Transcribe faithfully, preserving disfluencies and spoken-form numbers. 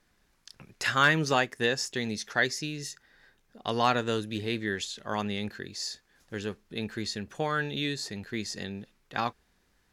times like this, during these crises, a lot of those behaviors are on the increase. There's an increase in porn use, increase in alcohol.